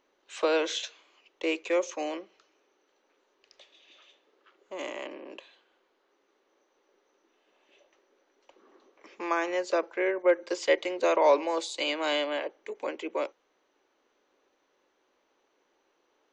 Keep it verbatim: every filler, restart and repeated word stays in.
First, take your phone and mine is upgraded, but the settings are almost same. I am at two point three.